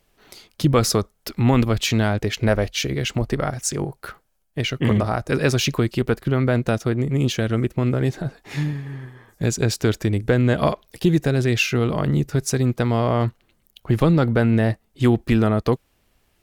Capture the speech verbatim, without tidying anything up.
kibaszott, mondva csinált és nevetséges motivációk. És akkor mm. na hát, ez, ez a Sikoly képlet különben, tehát hogy nincs erről mit mondani, tehát ez, ez történik benne. A kivitelezésről annyit, hogy szerintem a, hogy vannak benne jó pillanatok,